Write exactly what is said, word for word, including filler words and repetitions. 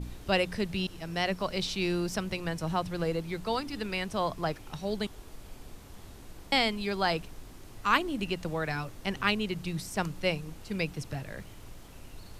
but it could be a medical issue, something mental health related. You're going through the mantle, like holding, and you're like, I need to get the word out and I need to do something to make this better.